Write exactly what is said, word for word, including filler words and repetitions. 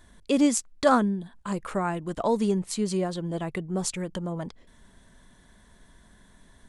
"It is done!" I cried with all the enthusiasm that I could muster at the moment.